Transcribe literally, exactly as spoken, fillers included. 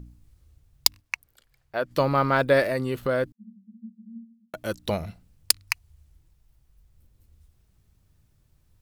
Etɔ̃ mama ɖe enyi ƒe etɔ̃.